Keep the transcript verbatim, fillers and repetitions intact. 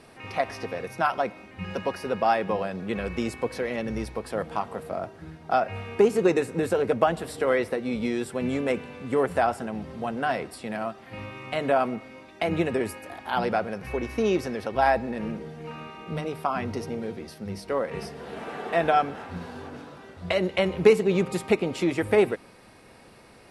text of it. It's not like the books of the Bible and, you know, these books are in and these books are apocrypha. Uh, basically, there's, there's like a bunch of stories that you use when you make your Thousand and One Nights, you know. And, um, and you know, there's Ali Baba and the Forty Thieves, and there's Aladdin, and many fine Disney movies from these stories. And, um, and, and basically, you just pick and choose your favorite.